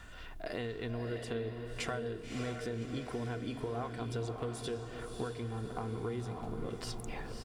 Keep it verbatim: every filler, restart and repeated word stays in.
in order to try to make them equal and have equal outcomes, as opposed to working on, on raising all the votes. Yeah.